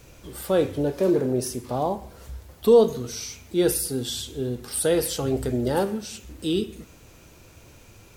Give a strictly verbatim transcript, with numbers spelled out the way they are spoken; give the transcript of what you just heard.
feito na Câmara Municipal, todos esses processos são encaminhados e